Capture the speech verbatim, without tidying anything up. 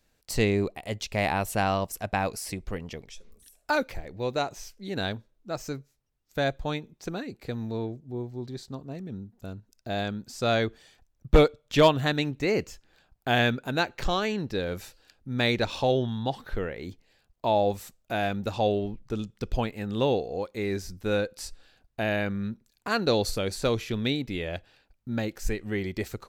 to educate ourselves about super injunctions. Okay, well, that's, you know, that's a fair point to make, and we'll we'll, we'll just not name him then. Um, so, but John Hemming did, um, and that kind of made a whole mockery of um, the whole the the point in law is that, um, and also social media makes it really difficult